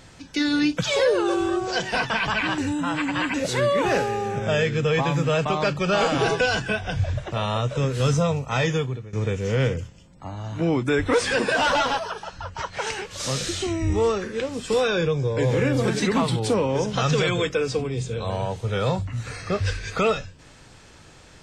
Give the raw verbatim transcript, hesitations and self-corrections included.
그래. 아이고 너희들도 나랑 똑같구나. 아, 또 여성 아이돌 그룹의 노래를. 아. 뭐, 네, 그렇죠. 뭐 이런 거 좋아요, 이런 거. 네, 노래는 솔직하고 좋죠. 파트 외우고 있다는 소문이 있어요. 아, 그래요? 그, 그럼